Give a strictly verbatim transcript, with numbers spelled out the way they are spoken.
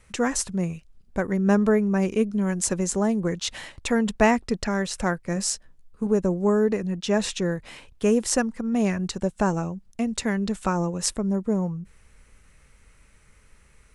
dressed me, but remembering my ignorance of his language, turned back to Tarstarchus, who with a word and a gesture gave some command to the fellow, and turned to follow us from the room.